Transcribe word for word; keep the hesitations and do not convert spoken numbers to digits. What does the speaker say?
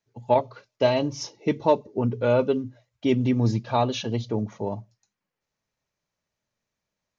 Rock, Dance, Hip-Hop und Urban geben die musikalische Richtung vor.